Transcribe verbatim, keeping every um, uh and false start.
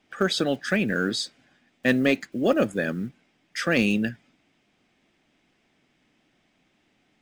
personal trainers and make one of them train